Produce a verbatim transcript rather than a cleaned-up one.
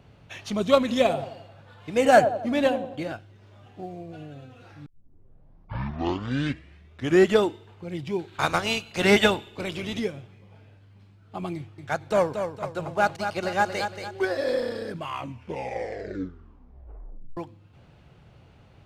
Si Matua ambil dia. Di Medan? Di Medan. Dia. Oh. Amangi Gerejo. Gerejo. Amangi Gerejo. Gerejo di dia. Amangi. Kantor. Kantor bupati Kelegate. Be, mantap.